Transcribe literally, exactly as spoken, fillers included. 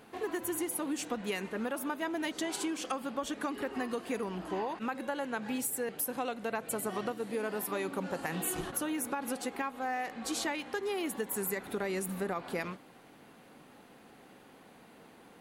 Decyzje są już podjęte. My rozmawiamy najczęściej już o wyborze konkretnego kierunku. Magdalena Bis, psycholog, doradca zawodowy, Biuro Rozwoju Kompetencji. Co jest bardzo ciekawe, dzisiaj to nie jest decyzja, która jest wyrokiem.